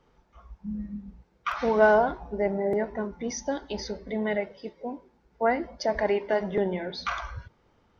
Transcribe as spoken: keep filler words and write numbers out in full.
Jugaba de mediocampista y su primer equipo fue Chacarita Juniors.